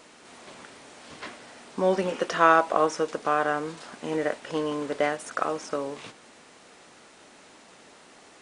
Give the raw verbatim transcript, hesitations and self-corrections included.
molding at the top, also at the bottom. I ended up painting the desk also.